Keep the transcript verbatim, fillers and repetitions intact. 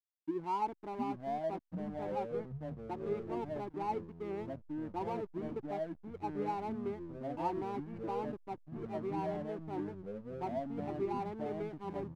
बिहार प्रवासी कतेकों प्रजाति के कवर झील पक्षी अभयारण्य और नागी बांध पक्षी अभयारण्य सहित पक्षी अभयारण्य में आमंत्रित